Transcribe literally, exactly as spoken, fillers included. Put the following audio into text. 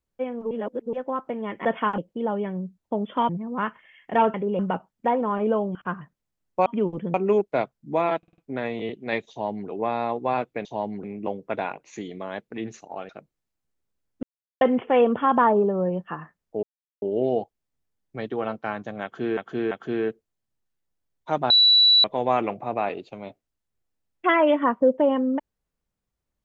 ยังรู้แล้วก็เรียกว่าเป็นงานอดิเรกที่เรายังคงชอบนะว่า เราจะดีเลย์แบบได้น้อยลงค่ะวาดอยู่ถึงวาดรูปแบบวาดในในคอมหรือว่าวาดเป็นคอมลงกระดาษสีไม้ดินสอเลยครับ เป็นเฟรมผ้าใบเลยค่ะ โอ้โหไม่ดูอลังการจังอะคือคือคือผ้าใบแล้วก็วาดลงผ้าใบใช่ไหม ใช่ค่ะ คือเฟรม